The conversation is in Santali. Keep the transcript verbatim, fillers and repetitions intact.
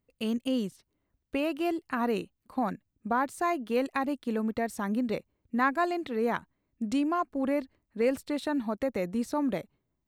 ᱮᱱ ᱮᱭᱤᱪ ᱯᱮᱜᱮᱞ ᱟᱨᱮ ᱠᱷᱚᱱ ᱵᱟᱨᱥᱟᱭ ᱜᱮᱞ ᱟᱨᱮ ᱠᱤᱞᱳᱢᱤᱴᱟᱨ ᱥᱟᱸᱜᱤᱧ ᱨᱮ ᱱᱟᱜᱟᱞᱮᱱᱰ ᱨᱮᱭᱟᱜ ᱰᱤᱢᱟᱯᱩᱨᱮᱨ ᱨᱮᱞ ᱥᱴᱮᱥᱚᱱ ᱦᱚᱛᱮᱛᱮ ᱫᱤᱥᱚᱢ ᱨᱮ